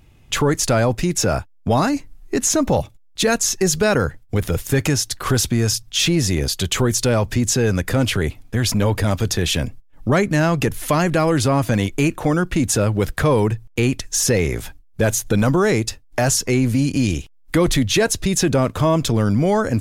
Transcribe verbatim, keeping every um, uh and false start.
Detroit-style pizza. Why? It's simple. Jets is better. With the thickest, crispiest, cheesiest Detroit-style pizza in the country, there's no competition. Right now, get five dollars off any eight-corner pizza with code eight save. That's the number eight, S A V E. Go to jets pizza dot com to learn more and